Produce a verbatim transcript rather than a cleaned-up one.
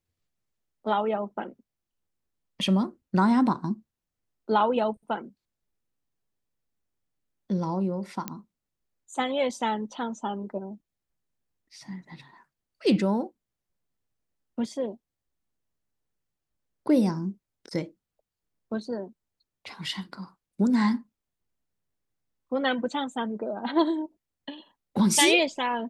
老友粉，什么琅琊榜、老友粉，老友坊、三月三唱山歌，三月三唱山，贵州、不是贵阳，不对，不是，唱山歌，湖南、湖南不唱山歌啊。广西三月三，